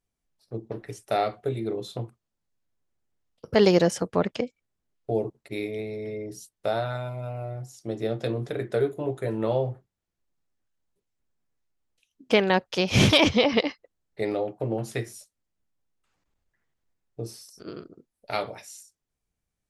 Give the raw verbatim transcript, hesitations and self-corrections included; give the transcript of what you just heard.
Pues porque está peligroso, Peligroso porque. porque estás metiéndote en un territorio como que no, Que no, que. que no conoces. Pues Mm, aguas.